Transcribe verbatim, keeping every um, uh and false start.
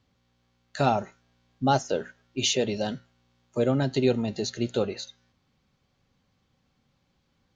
Carr, Mather y Sheridan fueron anteriormente escritores.